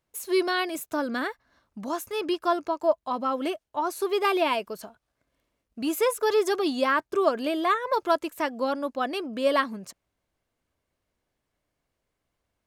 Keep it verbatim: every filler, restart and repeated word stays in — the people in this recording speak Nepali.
यस विमानस्थलमा बस्ने विकल्पको अभावले असुविधा ल्याएको छ, विशेष गरी जब यात्रुहरूले लामो प्रतीक्षा गर्नुपर्ने बेला हुन्छ।